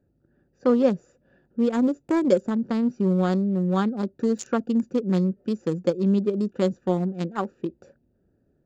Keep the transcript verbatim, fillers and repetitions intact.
So, yes, we understand that sometimes you want one or two striking statement pieces that immediately transform an outfit.